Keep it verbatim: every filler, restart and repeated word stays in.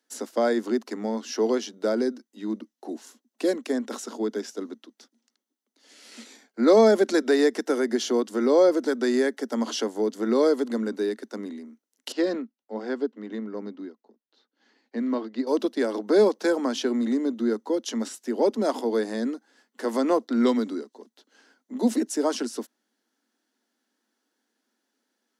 שפה העברית כמו שורש ד' י' ק'. כן, כן, תחסכו את ההסתלבטות. לא אוהבת לדייק את הרגשות, ולא אוהבת לדייק את המחשבות, ולא אוהבת גם לדייק את המילים. כן, אוהבת מילים לא מדויקות. הן מרגיעות אותי הרבה יותר מאשר מילים מדויקות שמסתירות מאחוריהן כוונות לא מדויקות. גוף יצירה של סופר